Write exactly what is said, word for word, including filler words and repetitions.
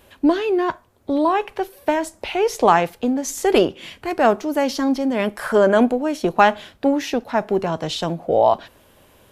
Might not like the fast-paced life in the city. 代表住在乡间的人可能不会喜欢都市快步调的生活。